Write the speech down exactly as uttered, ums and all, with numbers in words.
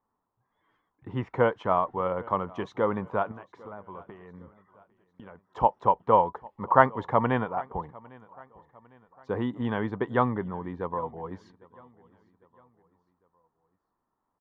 Heath Kirchart were kind of just going into that next level of being, you know, top, top dog. McCrank was coming in at that point. So he, you know, he's a bit younger than all these other old boys.